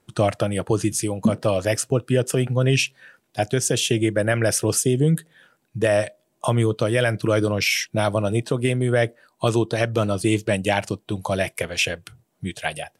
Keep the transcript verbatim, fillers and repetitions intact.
tartani a pozíciónkat az exportpiacainkon is, tehát összességében nem lesz rossz évünk, de amióta a jelen tulajdonosnál van a nitrogénművek, azóta ebben az évben gyártottunk a legkevesebb műtrágyát.